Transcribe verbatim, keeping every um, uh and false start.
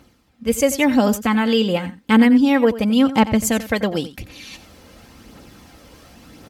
This is your host, Ana Lilia, and I'm here with a new episode for the week.